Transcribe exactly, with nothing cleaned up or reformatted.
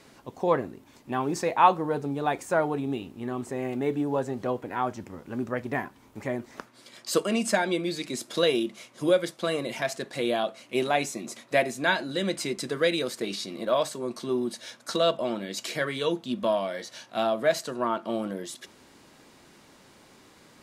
accordingly. Now, when you say algorithm, you're like, sir, what do you mean? You know what I'm saying? Maybe it wasn't dope in algebra. Let me break it down, okay? So anytime your music is played, whoever's playing it has to pay out a license. That is not limited to the radio station. It also includes club owners, karaoke bars, uh, restaurant owners.